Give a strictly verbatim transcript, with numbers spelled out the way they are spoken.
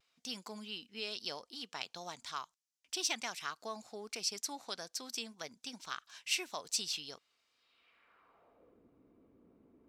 订公寓约有一百多万套。这项调查关乎这些租户的租金稳定法是否继续有